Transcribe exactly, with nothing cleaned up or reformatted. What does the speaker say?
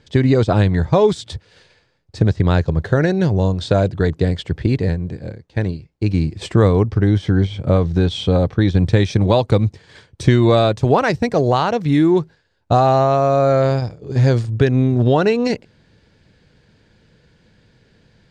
Studios. I am your host, Timothy Michael McKernan, alongside the great Gangster Pete and uh, Kenny Iggy Strode, producers of this uh, presentation. Welcome to uh, to one I think a lot of you uh, have been wanting.